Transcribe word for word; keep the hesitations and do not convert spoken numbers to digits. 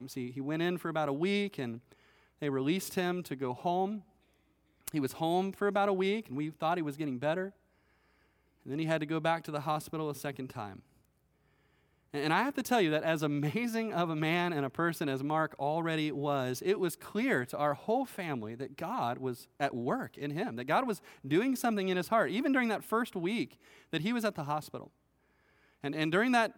He, he went in for about a week, and they released him to go home. He was home for about a week, and we thought he was getting better. And then he had to go back to the hospital a second time. And I have to tell you that as amazing of a man and a person as Mark already was, it was clear to our whole family that God was at work in him, that God was doing something in his heart, even during that first week that he was at the hospital. And, and during that